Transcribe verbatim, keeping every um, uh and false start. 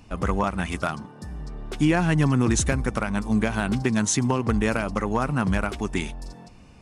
berwarna hitam. Ia hanya menuliskan keterangan unggahan dengan simbol bendera berwarna merah putih.